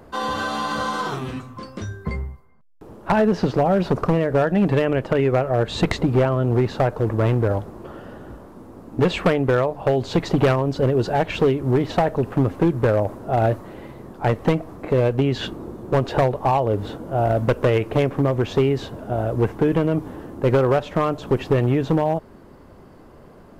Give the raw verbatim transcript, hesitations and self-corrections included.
Hi, this is Lars with Clean Air Gardening. Today I'm going to tell you about our sixty gallon recycled rain barrel. This rain barrel holds sixty gallons, and it was actually recycled from a food barrel. Uh, I think uh, these once held olives, uh, but they came from overseas uh, with food in them. They go to restaurants, which then use them all.